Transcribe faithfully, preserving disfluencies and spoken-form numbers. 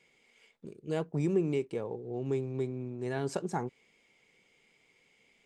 người ta quý mình thì kiểu mình mình người ta sẵn sàng